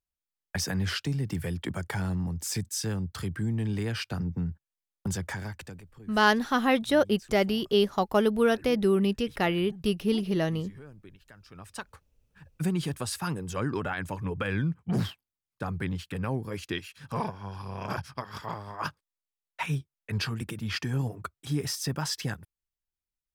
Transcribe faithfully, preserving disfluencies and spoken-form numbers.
als eine Stille die Welt überkam und Sitze und Tribünen leer standen, unser Charakter geprüft. বানসাহাৰ্য ইত্যাদি এই সকলোবোৰতে দুৰ্নীতিকাৰীৰ টিঘিলঘিলনি। Bin ich ganz schön auf Zack. Wenn ich etwas fangen soll oder einfach nur bellen, dann bin ich genau richtig. Hey, entschuldige die Störung. Hier ist Sebastian.